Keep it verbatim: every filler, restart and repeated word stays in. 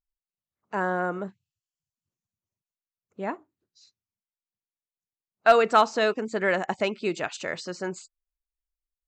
Um, yeah. Oh, it's also considered a, a thank you gesture. So since